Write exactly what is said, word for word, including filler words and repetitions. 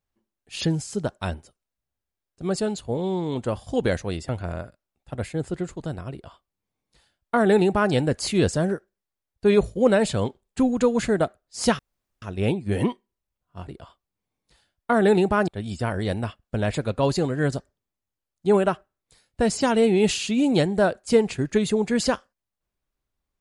深思的案子。咱们先从这后边说，也看看他的深思之处在哪里啊。二零零八年的七月三日，对于湖南省株洲市的夏连云啊里啊，二零零八年这一家而言呢，本来是个高兴的日子，因为呢，在夏连云十一年的坚持追凶之下，